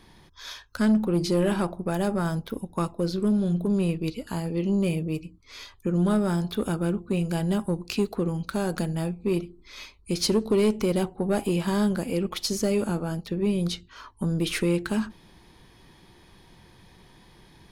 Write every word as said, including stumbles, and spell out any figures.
kandi kurugirira aha kubara abantu okwakozirwe omu nkumi ibiri abiri n'ebiri rurimu abantu abarikwingana obukiikuru nkaaga na bibiri ekirikureetera kuba ihanga erikukizayo abantu baingi omu bicweka